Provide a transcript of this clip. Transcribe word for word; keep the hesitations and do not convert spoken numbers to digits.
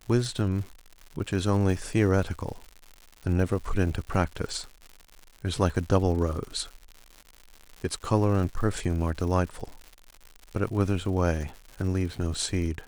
Wisdom which is only theoretical and never put into practice is like a double rose. Its color and perfume are delightful, but it withers away and leaves no seed.